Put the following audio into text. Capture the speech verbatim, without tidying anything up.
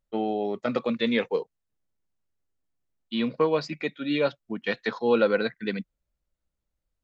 tanto, tanto contenido el juego. Y un juego así que tú digas, pucha, este juego la verdad es que le metí